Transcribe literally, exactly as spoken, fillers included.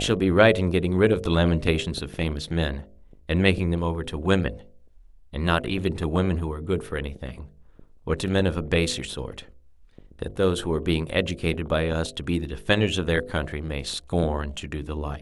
she'll be right in getting rid of the lamentations of famous men and making them over to women, and not even to women who are good for anything, or to men of a baser sort, that those who are being educated by us to be the defenders of their country may scorn to do the like.